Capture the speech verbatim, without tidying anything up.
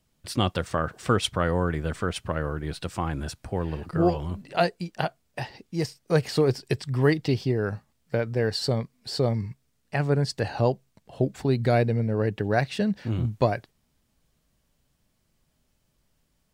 It's not their far, first priority. Their first priority is to find this poor little girl. Well, I, I, yes, like so. It's it's great to hear that there's some some evidence to help, hopefully, guide them in the right direction. Mm. But